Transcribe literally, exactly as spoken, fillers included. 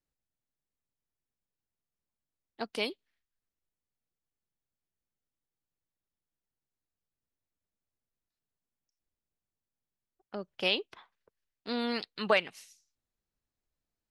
Ok, ok. Mm, bueno,